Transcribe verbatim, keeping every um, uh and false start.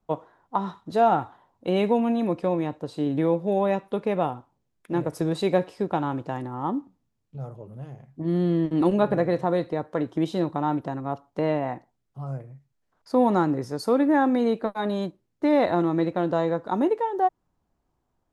あ、じゃあ、英語にも興味あったし、両方やっとけば、なんかえ潰しが効くかな、みたいな。なるほどね。うん、音楽だけで食べるとやっぱり厳しいのかな、みたいなのがあって、はい。そうなんですよ。それでアメリカに行って、あの、アメリカの大学、アメリカの大